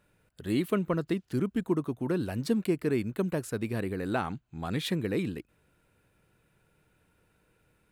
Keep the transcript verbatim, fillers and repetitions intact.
Refund பணத்தை திருப்பிக் கொடுக்க கூட லஞ்சம் கேக்குற இன்கம் டேக்ஸ் அதிகாரிகள் எல்லாம் மனுஷங்களே இல்லை.